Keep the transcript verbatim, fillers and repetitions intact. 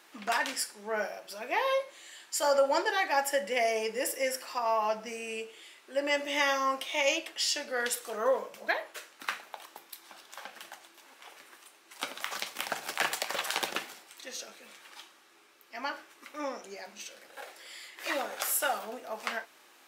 body scrubs, okay? So the one that I got today, this is called the Lemon Pound Cake Sugar Scrub, okay? Just joking. Am I? Mm, yeah, I'm just joking. Anyway, so we open her.